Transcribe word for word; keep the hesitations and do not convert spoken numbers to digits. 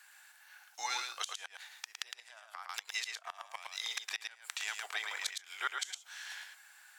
ud og siger, det er den her retning, I skal arbejde i, det er de her problemer, I skal løse.